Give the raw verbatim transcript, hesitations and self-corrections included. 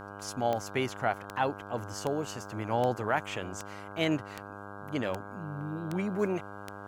small spacecraft out of the solar system in all directions. And, you know, we wouldn't